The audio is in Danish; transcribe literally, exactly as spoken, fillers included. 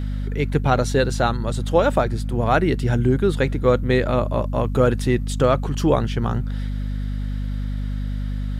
ægtepar, der ser det sammen. Og så tror jeg faktisk, du har ret i, at de har lykkedes rigtig godt med at, at, at gøre det til et større kulturarrangement.